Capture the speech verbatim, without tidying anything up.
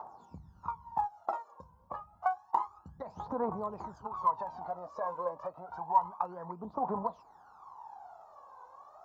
Yes, good evening, you're listening to Sports Bar. Jason Cunningham, Sandal Lane, taking it to one a m. We've been talking West...